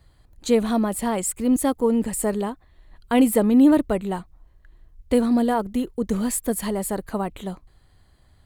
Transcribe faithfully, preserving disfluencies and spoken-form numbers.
जेव्हा माझा आईस्क्रीमचा कोन घसरला आणि जमिनीवर पडला तेव्हा मला अगदी उद्ध्वस्त झाल्यासारखं वाटलं.